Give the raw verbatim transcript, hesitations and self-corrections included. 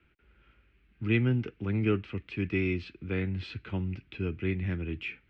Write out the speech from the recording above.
Raymond lingered for two days, then succumbed to a brain hemorrhage.